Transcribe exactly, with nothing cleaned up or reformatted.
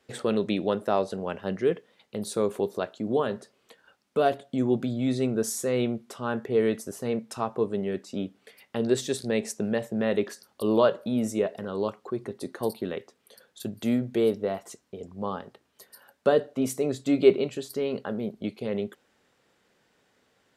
next one will be one thousand one hundred, and so forth like you want, but you will be using the same time periods, the same type of annuity, and this just makes the mathematics a lot easier and a lot quicker to calculate. So do bear that in mind. But these things do get interesting. I mean, you can